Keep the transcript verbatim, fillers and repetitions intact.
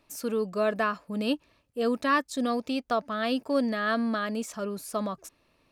सुरु गर्दा हुने एउटा चुनौती तपाईँको नाम मानिसहरू समक्ष